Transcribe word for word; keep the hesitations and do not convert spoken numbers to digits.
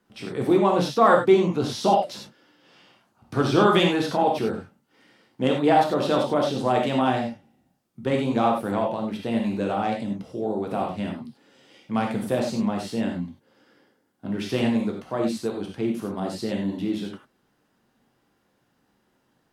If we want to start being the salt, preserving this culture, may we ask ourselves questions like, am I begging God for help, understanding that I am poor without him? Am I confessing my sin, understanding the price that was paid for my sin in Jesus